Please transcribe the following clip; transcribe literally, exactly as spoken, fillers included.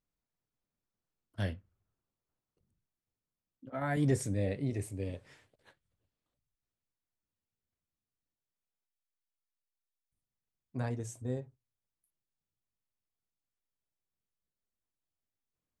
はい。ああ、いいですね。いいですね。ないですね。